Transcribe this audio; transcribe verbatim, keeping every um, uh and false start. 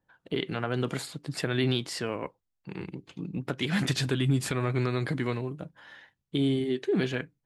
e non avendo prestato attenzione all'inizio, mh, praticamente già dall'inizio non, non- non capivo nulla. E tu invece